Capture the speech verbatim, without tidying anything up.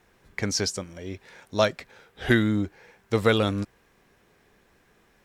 consistently, like who the villain